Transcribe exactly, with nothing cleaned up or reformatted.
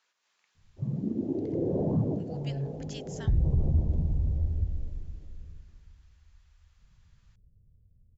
Губин птица.